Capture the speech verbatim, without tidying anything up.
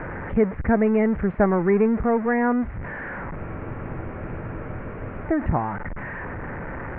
kids coming in for summer reading programs. Their talk.